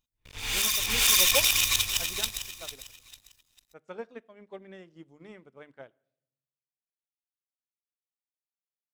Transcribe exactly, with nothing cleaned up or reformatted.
ואם התוכנית היא רובוט, אז היא גם תפסיק להביא לך את זה. אתה צריך לפעמים כל מיני גיוונים ודברים כאלה.